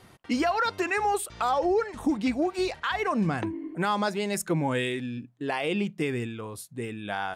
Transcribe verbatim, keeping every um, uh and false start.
Y ahora tenemos a un Huggy Wuggy Iron Man. No, más bien es como el, la élite de los de la